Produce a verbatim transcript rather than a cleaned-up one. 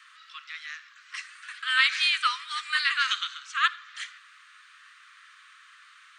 คนเยอะแยะอะไรพี่สองวงนั่นแหละค่ะชัด